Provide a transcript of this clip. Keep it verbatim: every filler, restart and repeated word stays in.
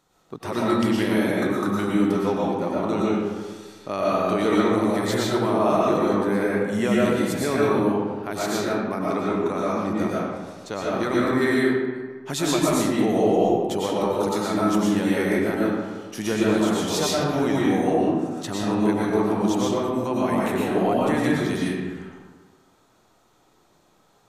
또 다른 느낌의 금요일이 다가옵니다. 오늘 아, 또 여러분과 함께 시간 동안 여러분들의 이야기 사연으로 한 시간 만들어볼까 합니다. 자, 여러분들이 하실 말씀이 있고 저와 또 같이 나누고 싶은 이야기가 주저하지 마시고 샵 공일공 장문 백 원 한 번씩 과 마이크로 언제든지